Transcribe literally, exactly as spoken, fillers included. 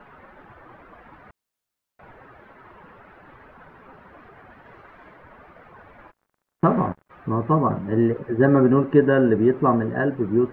طبعا، ما طبعا اللي زي ما بنقول كده اللي بيطلع من القلب بيوصل